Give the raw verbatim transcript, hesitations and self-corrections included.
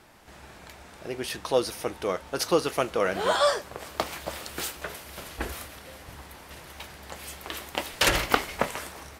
I think we should close the front door. Let's close the front door, Andrew.